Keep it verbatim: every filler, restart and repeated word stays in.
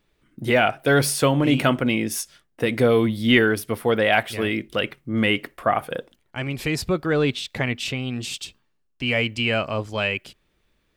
Yeah, there are so many the, companies that go years before they actually yeah. like make profit. I mean, Facebook really ch- kind of changed the idea of like